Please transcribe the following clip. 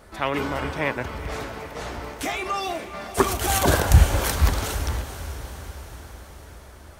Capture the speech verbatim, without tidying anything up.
Tony Montana. Game on!